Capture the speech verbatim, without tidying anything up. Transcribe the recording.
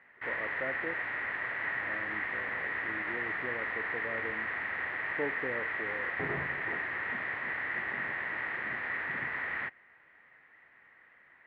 for our practice, and uh, we really feel like we're providing full care for